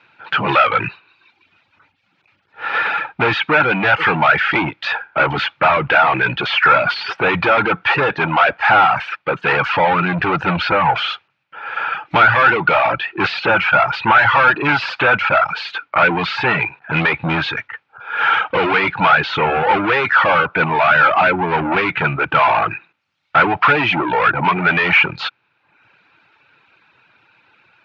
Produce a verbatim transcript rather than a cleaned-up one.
to eleven. They spread a net for my feet. I was bowed down in distress. They dug a pit in my path, but they have fallen into it themselves. My heart, O God, is steadfast. My heart is steadfast. I will sing and make music. Awake, my soul. Awake, harp and lyre. I will awaken the dawn. I will praise you, Lord, among the nations.